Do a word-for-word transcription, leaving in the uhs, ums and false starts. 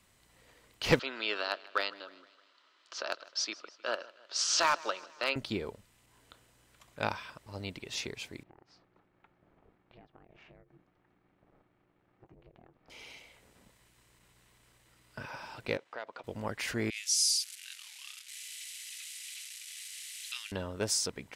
giving me that random sap uh, sapling. Thank you. Ah, I'll need to get shears for you. You guys want to get sheared? I think you do. Uh, I'll get grab a couple more trees. Oh no, this is a big tree.